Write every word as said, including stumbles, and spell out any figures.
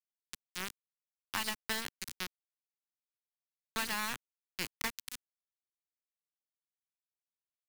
à la fin. Voilà.